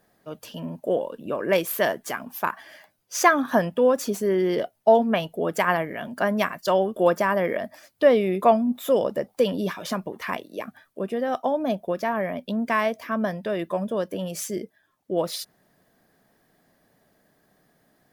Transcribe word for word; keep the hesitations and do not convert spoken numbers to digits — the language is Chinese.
有听过有类似的讲法。像很多其实欧美国家的人跟亚洲国家的人对于工作的定义好像不太一样。我觉得欧美国家的人应该他们对于工作的定义是我是